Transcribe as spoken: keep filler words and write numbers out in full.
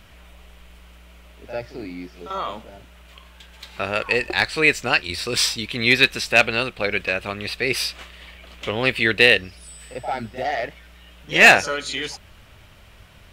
It's actually useless. Oh. Uh, it actually it's not useless. You can use it to stab another player to death on your space, but only if you're dead. If I'm dead. Yeah. yeah so it's useless.